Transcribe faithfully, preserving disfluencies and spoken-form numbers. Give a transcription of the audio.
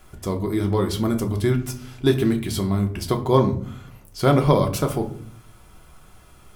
av Göteborg, så man inte har gått ut lika mycket som man gjort i Stockholm. Så jag har ändå hört så här folk